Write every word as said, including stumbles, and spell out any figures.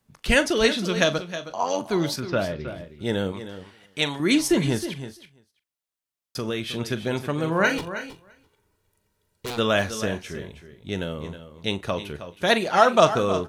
cancellations, cancellations have happened, have happened all, all through society. society. You know, you know, in recent history, history cancellations have been from the right. right. In the last, the last century, century, you know, you know in, culture. in culture. Fatty Arbuckle